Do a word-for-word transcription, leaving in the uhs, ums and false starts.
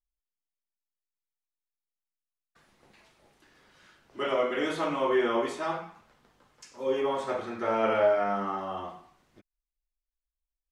Bueno, bienvenidos a un nuevo vídeo de Ovisa. Hoy vamos a presentar uh,